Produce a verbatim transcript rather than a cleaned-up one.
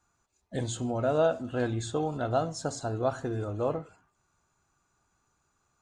En su morada realizó una danza salvaje de dolor.